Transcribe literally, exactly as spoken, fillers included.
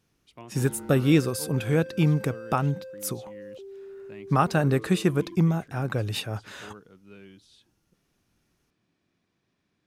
Sie sitzt bei Jesus und hört ihm gebannt zu. Martha in der Küche wird immer ärgerlicher.